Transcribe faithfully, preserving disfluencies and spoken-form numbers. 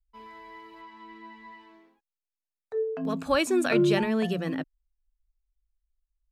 While poisons are generally given a